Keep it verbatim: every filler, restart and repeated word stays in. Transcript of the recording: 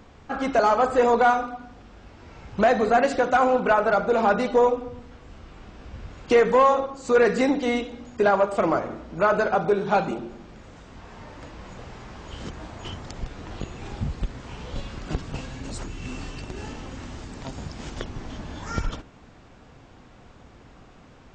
की तलावत से होगा। मैं गुजारिश करता हूं ब्रादर अब्दुल हादी को कि वो सूरह जिन की तिलावत फरमाएं। ब्रादर अब्दुल हादी।